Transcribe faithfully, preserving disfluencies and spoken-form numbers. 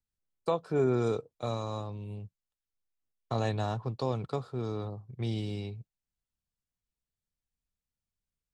ก็คือเอ่ออะไรนะคุณต้นก็คือมี